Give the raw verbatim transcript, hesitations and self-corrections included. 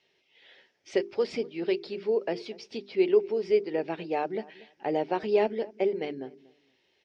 Cette procédure équivaut à substituer l'opposé de la variable à la variable elle-même.